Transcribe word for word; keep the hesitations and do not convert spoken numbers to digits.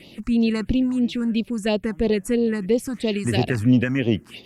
Opiniile prin minciuni difuzate pe rețelele de socializare. Les États-Unis d'Amérique.